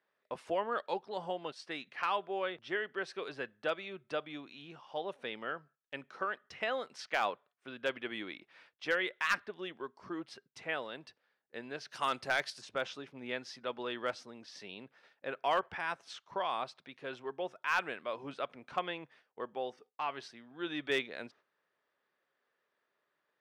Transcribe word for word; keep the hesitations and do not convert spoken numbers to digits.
A former Oklahoma State Cowboy, Jerry Briscoe is a W W E Hall of Famer and current talent scout for the W W E. Jerry actively recruits talent in this context, especially from the N C double A wrestling scene, and our paths crossed because we're both adamant about who's up and coming. We're both obviously really big and